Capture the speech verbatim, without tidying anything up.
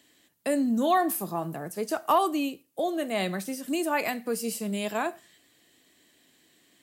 een norm verandert. Weet je, al die ondernemers die zich niet high-end positioneren,